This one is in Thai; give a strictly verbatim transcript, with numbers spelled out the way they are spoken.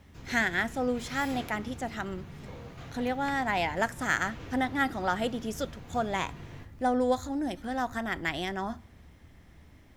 หาโซลูชันในการที่จะทำเขาเรียกว่าอะไรอะรักษาพนักงานของเราให้ดีที่สุดทุกคนแหละเรารู้ว่าเขาเหนื่อยเพื่อเราขนาดไหนอะเนาะ